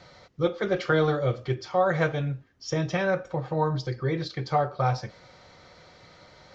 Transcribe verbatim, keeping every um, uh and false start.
Look for the trailer of Guitar Heaven. Santana performs the greatest guitar classic.